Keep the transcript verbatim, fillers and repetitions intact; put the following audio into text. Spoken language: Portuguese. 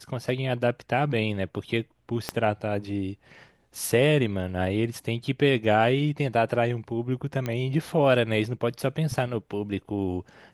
conseguem adaptar bem, né? Porque por se tratar de série, mano, aí eles têm que pegar e tentar atrair um público também de fora, né? Eles não podem só pensar no público